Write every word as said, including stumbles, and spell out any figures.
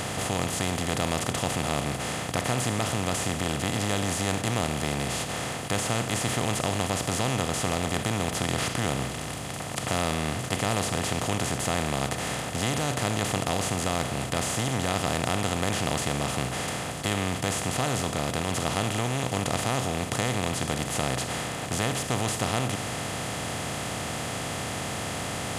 vor uns sehen, die wir damals getroffen haben. Da kann sie machen, was sie will. Wir idealisieren immer ein wenig. Deshalb ist sie für uns auch noch was Besonderes, solange wir Bindung zu ihr spüren. Ähm, egal aus welchem Grund es jetzt sein mag. Jeder kann ja von außen sagen, dass sieben Jahre einen anderen Menschen aus ihr machen. Im besten Fall sogar, denn unsere Handlungen und Erfahrungen prägen uns über die Zeit. Selbstbewusste Handlungen